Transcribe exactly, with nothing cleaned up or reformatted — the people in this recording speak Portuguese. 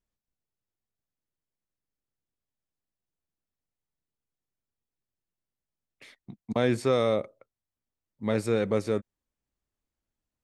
Mas, a, mas é baseado.